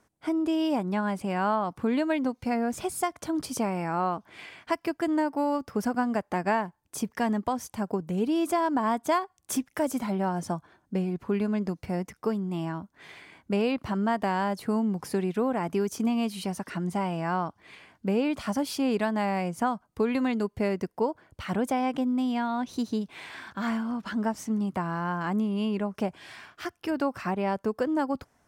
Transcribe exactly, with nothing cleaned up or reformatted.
한디 안녕하세요. 볼륨을 높여요 새싹 청취자예요. 학교 끝나고 도서관 갔다가 집 가는 버스 타고 내리자마자 집까지 달려와서 매일 볼륨을 높여요 듣고 있네요. 매일 밤마다 좋은 목소리로 라디오 진행해 주셔서 감사해요. 매일 다섯 시에 일어나야 해서 볼륨을 높여요 듣고 바로 자야겠네요. 히히. 아유 반갑습니다. 아니 이렇게 학교도 가랴 또 끝나고